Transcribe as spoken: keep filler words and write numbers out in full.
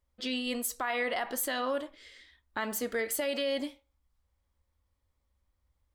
inspired episode. I'm super excited.